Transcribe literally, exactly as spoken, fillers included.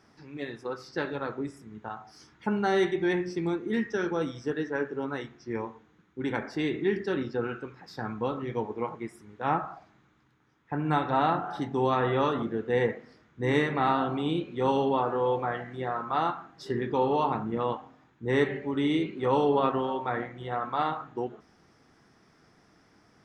장면에서 시작을 하고 있습니다. 한나의 기도의 핵심은 일 절과 이 절에 잘 드러나 있지요. 우리 같이 일 절, 이 절을 좀 다시 한번 읽어보도록 하겠습니다. 한나가 기도하여 이르되 내 마음이 여호와로 말미암아 즐거워하며 내 뿔이 여호와로 말미암아 높